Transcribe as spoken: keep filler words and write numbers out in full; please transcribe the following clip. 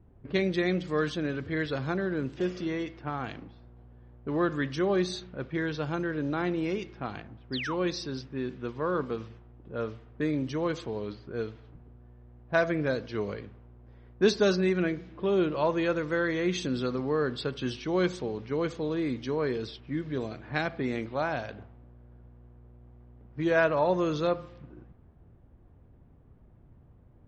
In King James Version, it appears one hundred fifty-eight times. The word rejoice appears one hundred ninety-eight times. Rejoice is the, the verb of, of being joyful, of, of having that joy. This doesn't even include all the other variations of the word, such as joyful, joyfully, joyous, jubilant, happy, and glad. If you add all those up,